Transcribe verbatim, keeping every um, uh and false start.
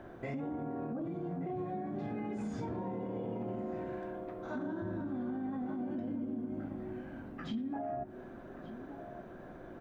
May we never say I do.